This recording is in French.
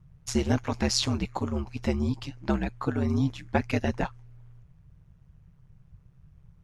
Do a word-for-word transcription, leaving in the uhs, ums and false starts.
C'est l'implantation des colons britanniques dans la colonie du Bas-Canada.